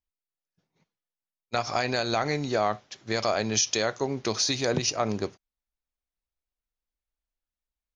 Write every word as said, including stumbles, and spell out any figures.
Nach einer langen Jagd wäre eine Stärkung doch sicherlich angebracht.